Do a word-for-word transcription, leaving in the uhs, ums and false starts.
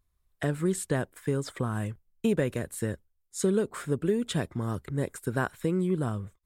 Every step feels fly. eBay gets it. So look for the blue check mark next to that thing you love.